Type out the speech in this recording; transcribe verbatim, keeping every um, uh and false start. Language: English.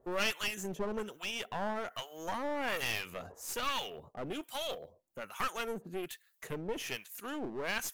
Right, ladies and gentlemen, we are live. So, a new poll that the Heartland Institute commissioned through R A S